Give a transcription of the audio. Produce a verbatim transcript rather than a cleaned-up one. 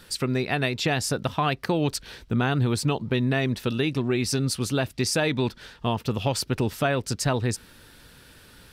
From the N H S at the High Court, the man who has not been named for legal reasons was left disabled after the hospital failed to tell his